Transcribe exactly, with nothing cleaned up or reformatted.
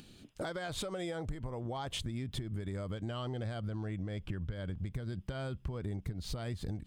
I've asked so many young people to watch the YouTube video of it. Now I'm going to have them read Make Your Bed because it does put in concise and